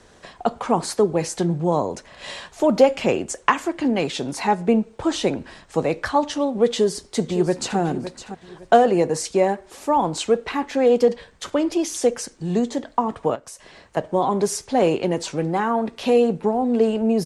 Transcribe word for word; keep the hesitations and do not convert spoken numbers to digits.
across the Western world. For decades, African nations have been pushing for their cultural riches to be returned. Earlier this year, France repatriated twenty-six looted artworks that were on display in its renowned Quai Branly Museum.